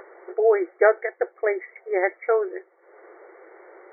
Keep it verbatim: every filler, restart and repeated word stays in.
The boys dug at the place he had chosen.